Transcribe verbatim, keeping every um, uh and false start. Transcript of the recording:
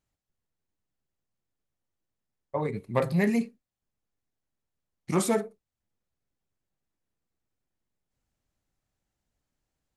أوي مارتينيلي. تروسر.